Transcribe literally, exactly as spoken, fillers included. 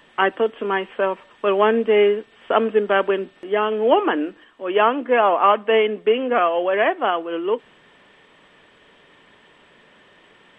I thought to myself, well, one day some Zimbabwean young woman or young girl out there in Binga or wherever will look